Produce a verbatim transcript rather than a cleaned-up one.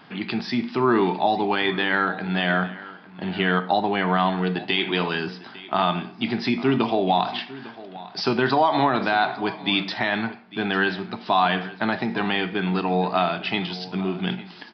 You can see through all the way there and there and here, all the way around where the date wheel is. Um, you can see through the whole watch. So there's a lot more of that with the ten than there is with the five, and I think there may have been little uh, changes to the movement.